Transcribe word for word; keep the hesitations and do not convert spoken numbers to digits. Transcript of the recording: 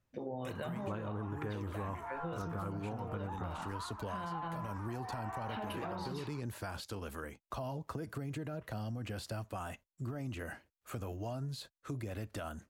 Late on in the game as well. That guy won't have been impressed. Real supplies. Count on real-time product availability and fast delivery. Call, click Grainger dot com or just stop by. Grainger, for the ones who get it done.